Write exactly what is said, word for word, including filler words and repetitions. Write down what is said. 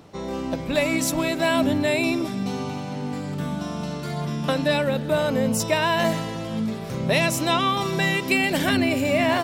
A place without a name, under a burning sky. There's no making honey here.